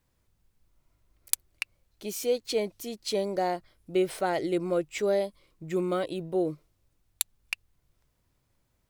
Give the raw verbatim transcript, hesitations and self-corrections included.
Kisiechen ti tienga befa le mocoe juma ibo.